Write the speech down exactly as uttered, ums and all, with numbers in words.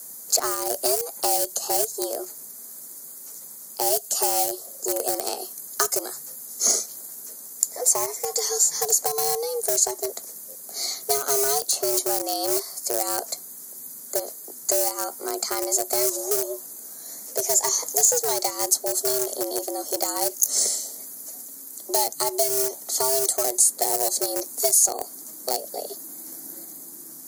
I N A K U A K U M A. Akuma. I'm sorry, I forgot to how to spell my own name for a second. Now, I might change my name throughout the throughout my time as a therapist, because I, this is my dad's wolf name, and even though he died. But I've been falling towards the wolf name Thistle lately.